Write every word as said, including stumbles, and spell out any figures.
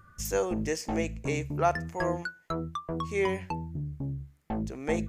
So just make a platform here to make